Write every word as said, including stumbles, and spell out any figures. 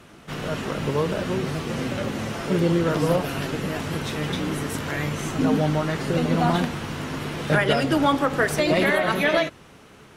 That's right below that, please. Can you give me right below? Picture of Jesus Christ. I got one more next to it, if you don't mind. All right, let me do one per person. Thank you. You're like.